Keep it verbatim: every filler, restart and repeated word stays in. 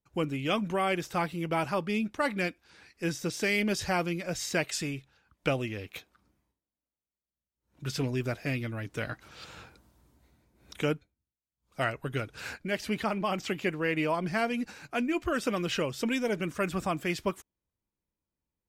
when the young bride is talking about how being pregnant is the same as having a sexy bellyache. I'm just going to leave that hanging right there. Good? All right, we're good. Next week on Monster Kid Radio, I'm having a new person on the show, somebody that I've been friends with on Facebook